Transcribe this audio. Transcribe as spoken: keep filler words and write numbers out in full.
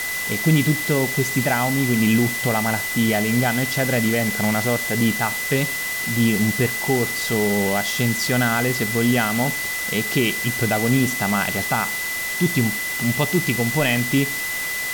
E quindi tutti questi traumi, quindi il lutto, la malattia, l'inganno eccetera, diventano una sorta di tappe di un percorso ascensionale, se vogliamo, e che il protagonista, ma in realtà tutti un po' tutti i componenti